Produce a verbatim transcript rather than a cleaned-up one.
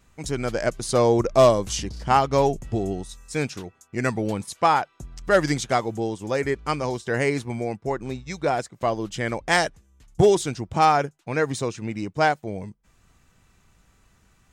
Welcome to another episode of Chicago Bulls Central, your number one spot for everything Chicago Bulls related. I'm the host, Derek Hayes, but more importantly, you guys can follow the channel at Bulls Central Pod on every social media platform.